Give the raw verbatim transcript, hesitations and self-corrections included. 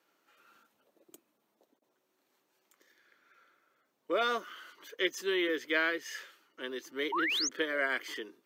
Well, it's New Year's, guys, and it's maintenance repair action.